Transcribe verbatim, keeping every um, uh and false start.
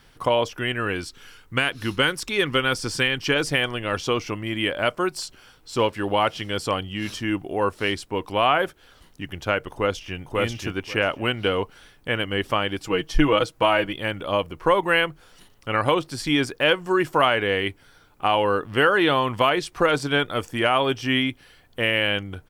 Call screener is Matt Gubensky and Vanessa Sanchez handling our social media efforts. So if you're watching us on YouTube or Facebook Live, you can type a question, question into the question. chat window, and it may find its way to us by the end of the program. And our hostess, he is every Friday, our very own Vice President of Theology and